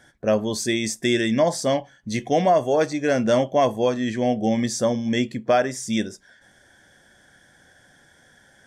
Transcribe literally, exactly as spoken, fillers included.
para vocês terem noção de como a voz de Grandão com a voz de João Gomes são meio que parecidas.